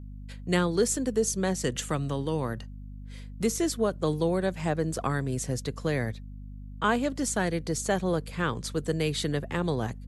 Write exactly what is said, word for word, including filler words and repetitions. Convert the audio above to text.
Now listen to this message from the Lord. This is what the Lord of Heaven's armies has declared. I have decided to settle accounts with the nation of Amalek,